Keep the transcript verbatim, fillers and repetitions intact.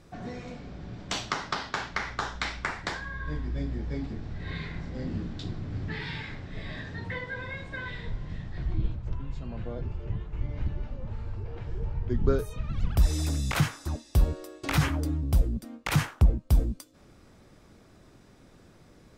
Thank you, thank you, thank you. Thank you. Show my butt. Big butt.